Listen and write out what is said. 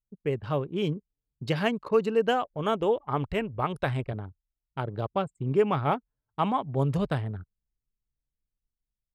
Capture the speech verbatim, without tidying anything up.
ᱯᱮ ᱫᱷᱟᱣ ᱤᱧ ᱡᱟᱦᱟᱸᱧ ᱠᱷᱚᱡ ᱞᱮᱫᱟ ᱚᱱᱟ ᱫᱚ ᱟᱢ ᱴᱷᱮᱱ ᱵᱟᱝ ᱛᱟᱦᱮᱸ ᱠᱟᱱᱟ ᱟᱨ ᱜᱟᱯᱟ ᱥᱤᱸᱜᱮ ᱢᱟᱦᱟ ᱟᱢᱟᱜ ᱵᱚᱱᱫᱷᱚ ᱛᱟᱦᱮᱱᱟ ᱾